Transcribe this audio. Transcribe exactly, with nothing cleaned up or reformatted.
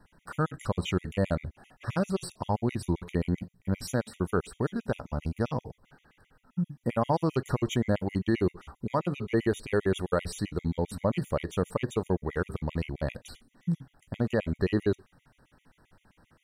current culture, again, has us always looking, in a sense, reverse. Where did that money go? In all of the coaching that we do, one of the biggest areas where I see the most money fights are fights over where the money went. And again, David,